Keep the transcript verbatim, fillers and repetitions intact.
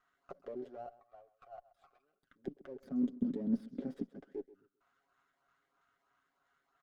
Denver weiter Swing, Big Band Sound, modernes Klassik vertreten.